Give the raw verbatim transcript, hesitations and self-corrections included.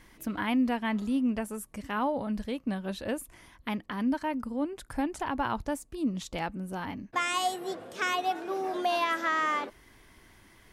zum einen daran liegen, dass es grau und regnerisch ist. Ein anderer Grund könnte aber auch das Bienensterben sein. Weil sie keine Blumen mehr hat.